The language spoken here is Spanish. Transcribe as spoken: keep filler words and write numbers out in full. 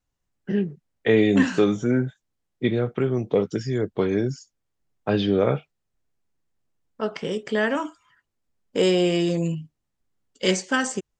Entonces, quería preguntarte si me puedes ayudar. Ok, claro. Eh, es fácil.